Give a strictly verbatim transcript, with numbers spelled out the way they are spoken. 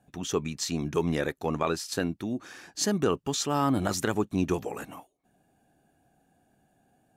působícím domě rekonvalescentů, jsem byl poslán na zdravotní dovolenou.